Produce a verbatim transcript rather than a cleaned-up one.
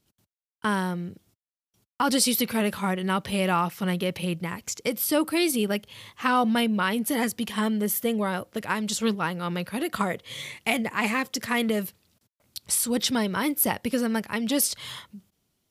um, I'll just use the credit card and I'll pay it off when I get paid next. It's so crazy, like how my mindset has become this thing where I, like I'm just relying on my credit card, and I have to kind of switch my mindset because I'm like, I'm just